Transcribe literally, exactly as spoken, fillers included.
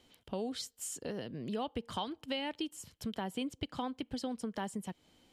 Posts äh, ja, bekannt werden. Zum Teil sind es bekannte Personen, zum Teil sind es auch